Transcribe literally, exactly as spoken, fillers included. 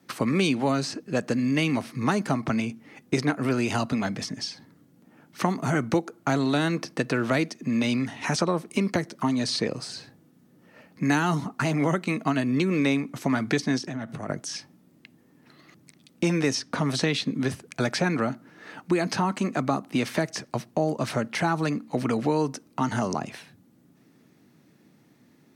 for me was that the name of my company is not really helping my business. From her book, I learned that the right name has a lot of impact on your sales. Now I am working on a new name for my business and my products. In this conversation with Alexandra, we are talking about the effect of all of her traveling over the world on her life.